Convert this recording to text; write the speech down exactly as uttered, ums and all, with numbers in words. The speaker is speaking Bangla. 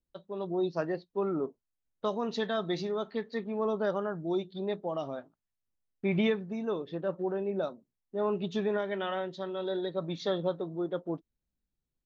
কোনো বই সাজেস্ট করলো, তখন সেটা বেশিরভাগ ক্ষেত্রে কি বলতো, এখন আর বই কিনে পড়া হয় না। পিডিএফ দিলো, সেটা পড়ে নিলাম। যেমন কিছুদিন আগে নারায়ণ সান্যালের লেখা বিশ্বাসঘাতক বইটা পড়